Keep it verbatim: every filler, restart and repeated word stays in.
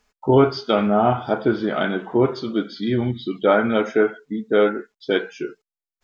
Kurz danach hatte sie eine kurze Beziehung zu Daimler-Chef Dieter Zetsche.